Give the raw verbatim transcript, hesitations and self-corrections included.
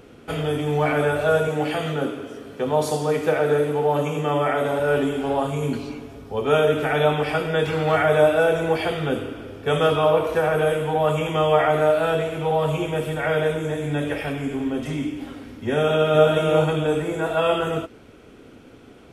محمد وعلى آل محمد كما صليت على إبراهيم وعلى آل إبراهيم وبارك على محمد وعلى آل محمد كما باركت على إبراهيم وعلى آل إبراهيم في العالمين إنك حميد مجيد. يا أيها الذين آمنوا